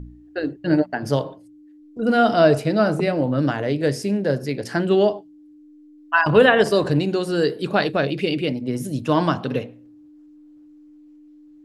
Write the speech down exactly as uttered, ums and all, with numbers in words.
是更能够感受。就是呢，呃，前段时间我们买了一个新的这个餐桌，买回来的时候肯定都是一块一块、一片一片，你得自己装嘛，对不对？